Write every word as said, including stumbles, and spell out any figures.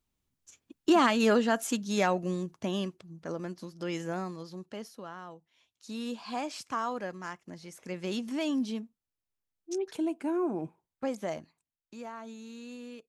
E aí eu já segui há algum tempo, pelo menos uns dois anos, um pessoal que restaura máquinas de escrever e vende. Ai, que legal. Pois é. E aí